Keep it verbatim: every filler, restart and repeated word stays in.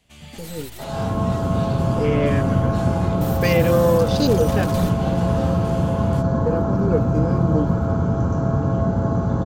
Eh, pero sí, o sea, era muy divertido y muy